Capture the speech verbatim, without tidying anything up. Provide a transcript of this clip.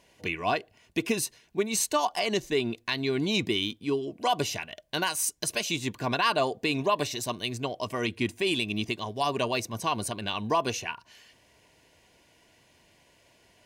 be, right? Because when you start anything and you're a newbie, you're rubbish at it. And that's, especially as you become an adult, being rubbish at something is not a very good feeling. And you think, oh, why would I waste my time on something that I'm rubbish at?